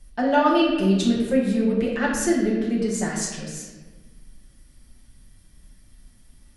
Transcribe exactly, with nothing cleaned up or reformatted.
A long engagement for you would be absolutely disastrous.